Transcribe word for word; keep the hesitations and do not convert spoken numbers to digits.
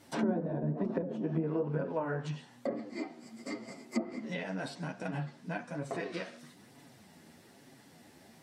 Try that. I think that should be a little bit large. Yeah, that's not gonna not gonna fit yet.